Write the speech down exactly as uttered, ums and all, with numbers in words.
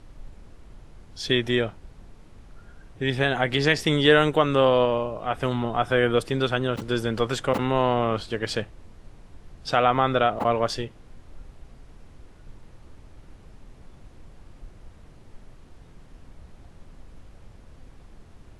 Sí, tío. Y dicen, aquí se extinguieron cuando hace un, mo- hace doscientos años. Desde entonces comemos, yo qué sé, salamandra o algo así.